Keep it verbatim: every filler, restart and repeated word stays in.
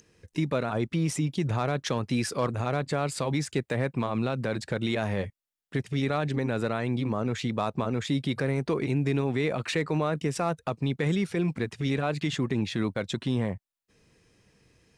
व्यक्ति पर आईपीसी की धारा चौंतीस और धारा चार सौ बीस के तहत मामला दर्ज कर लिया है। पृथ्वीराज में नजर आएंगी मानुषी। बात मानुषी की करें तो इन दिनों वे अक्षय कुमार के साथ अपनी पहली फिल्म पृथ्वीराज की शूटिंग शुरू कर चुकी हैं।